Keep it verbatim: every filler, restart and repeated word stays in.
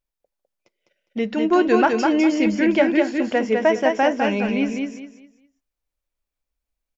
Les tombeaux de Martinus et Bulgarus sont placés face à face dans l'église.